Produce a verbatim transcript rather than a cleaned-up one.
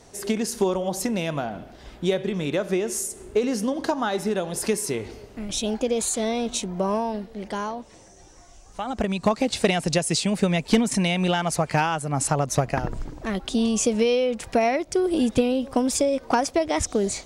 que eles foram ao cinema. E a primeira vez, eles nunca mais irão esquecer. Achei interessante, bom, legal. Fala pra mim, qual que é a diferença de assistir um filme aqui no cinema e lá na sua casa, na sala da sua casa? Aqui você vê de perto e tem como você quase pegar as coisas.